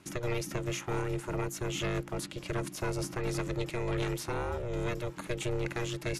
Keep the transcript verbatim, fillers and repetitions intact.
Z tego miejsca wyszła informacja, że polski kierowca zostanie zawodnikiem Williamsa. Według dziennikarzy tej